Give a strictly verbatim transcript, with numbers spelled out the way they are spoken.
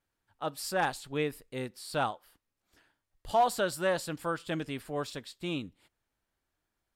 obsessed with itself. Paul says this in First Timothy four sixteen.